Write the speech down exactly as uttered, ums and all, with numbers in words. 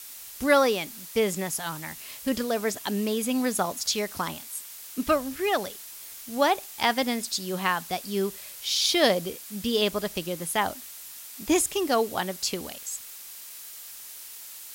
brilliant business owner who delivers amazing results to your clients. But really, what evidence do you have that you should be able to figure this out? This can go one of two ways.